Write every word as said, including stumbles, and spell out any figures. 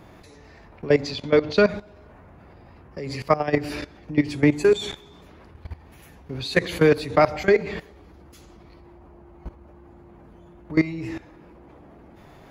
Latest motor, eighty-five newton meters, with a six thirty battery. We